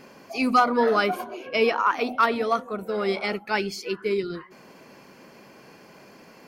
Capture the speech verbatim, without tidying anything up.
Yw farwolaeth ei ail-agor ddoe er gais ei deulu.